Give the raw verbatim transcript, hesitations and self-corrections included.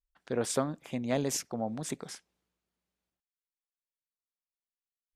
pero son geniales como músicos.